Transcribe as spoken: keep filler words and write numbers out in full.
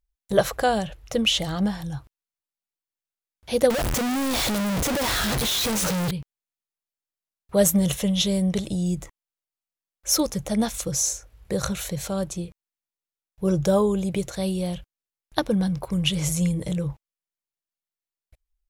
الأفكار بتمشي على مهلة. هيدا وقت منيح لننتبه على أشياء صغيرة، وزن الفنجان بالإيد، صوت التنفس بغرفة فاضية، والضوء اللي بيتغير قبل ما نكون جاهزين إله.